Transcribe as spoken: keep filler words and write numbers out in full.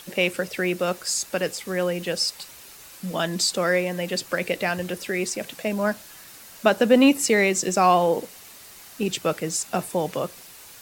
pay for three books, but it's really just one story and they just break it down into three, so you have to pay more. But the Beneath series is all, each book is a full book.